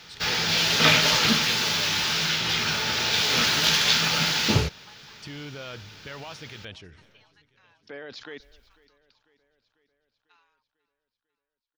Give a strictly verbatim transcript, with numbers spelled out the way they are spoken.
To the Bear Wozniak adventure. Bear, it's great.